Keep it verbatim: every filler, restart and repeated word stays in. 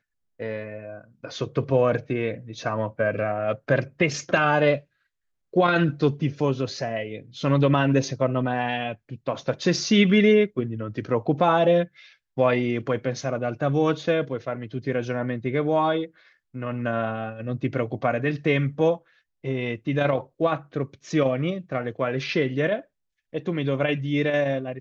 eh, da sottoporti, diciamo, per, eh, per testare quanto tifoso sei. Sono domande, secondo me, piuttosto accessibili, quindi non ti preoccupare. Puoi, puoi pensare ad alta voce, puoi farmi tutti i ragionamenti che vuoi, non, eh, non ti preoccupare del tempo, e ti darò quattro opzioni tra le quali scegliere e tu mi dovrai dire la